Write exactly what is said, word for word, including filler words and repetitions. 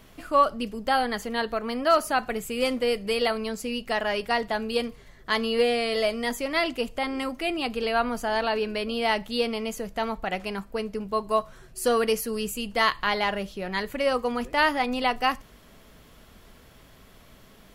Diputado nacional por Mendoza, presidente de la Unión Cívica Radical también a nivel nacional, que está en Neuquén y a quien le vamos a dar la bienvenida aquí en En Eso Estamos para que nos cuente un poco sobre su visita a la región. Alfredo, ¿cómo estás? Daniela Castro.